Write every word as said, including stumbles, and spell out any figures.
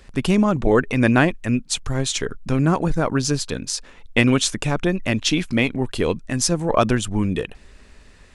They came on board in the night and surprised her, though not without resistance, in which the captain and chief mate were killed and several others wounded.